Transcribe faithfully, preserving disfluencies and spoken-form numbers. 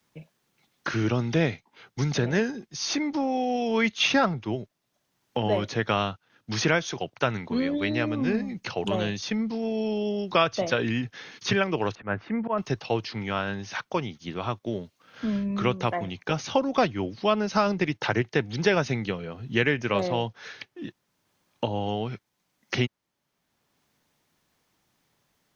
그런데 네. 문제는 신부의 취향도 어, 네. 제가 무시를 할 수가 없다는 거예요. 음. 왜냐하면은 결혼은 네. 신부가 진짜 네. 일, 신랑도 그렇지만 신부한테 더 중요한 사건이기도 하고 음. 그렇다 네. 보니까 서로가 요구하는 사항들이 다를 때 문제가 생겨요. 예를 네. 들어서 어, 개인